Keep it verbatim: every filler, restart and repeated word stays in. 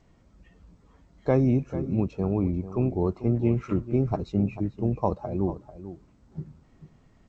该遗址目前位于中国天津市滨海新区东炮台路。